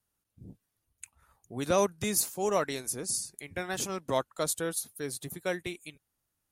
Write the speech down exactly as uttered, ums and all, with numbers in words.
Without these four audiences, international broadcasters face difficulty in